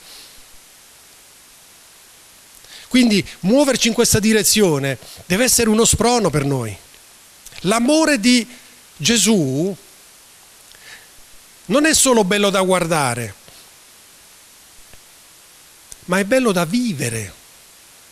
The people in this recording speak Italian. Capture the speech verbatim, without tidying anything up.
Quindi muoverci in questa direzione deve essere uno sprono per noi. L'amore di Gesù non è solo bello da guardare, ma è bello da vivere.